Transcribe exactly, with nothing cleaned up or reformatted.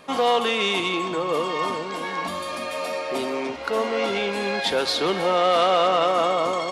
Mandolino incomincia a suonare.